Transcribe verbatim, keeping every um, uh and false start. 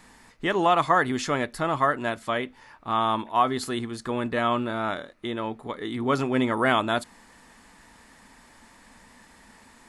He had a lot of heart. He was showing a ton of heart in that fight. Um, obviously, he was going down, uh, you know, he wasn't winning a round. That's